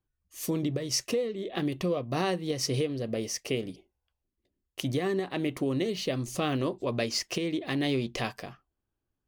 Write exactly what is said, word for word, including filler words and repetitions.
Fundi baiskeli ametoa baadhi ya sehemu za baiskeli. Kijana ametuonesha mfano wa baiskeli anayoitaka.